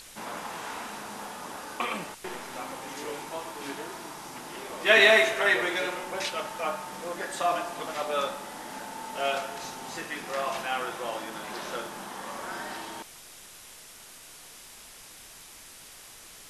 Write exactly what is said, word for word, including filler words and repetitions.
Yeah, yeah, he's great. We're going to we'll get Simon to come and have a uh, sit in for half an hour as well, you know. So.